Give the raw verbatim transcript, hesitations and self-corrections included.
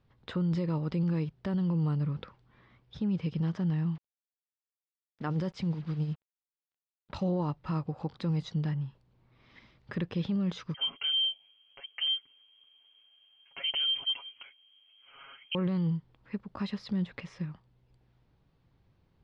존재가 어딘가에 있다는 것만으로도 힘이 되긴 하잖아요. 남자친구분이 더 아파하고 걱정해준다니 그렇게 힘을 주고 얼른 회복하셨으면 좋겠어요.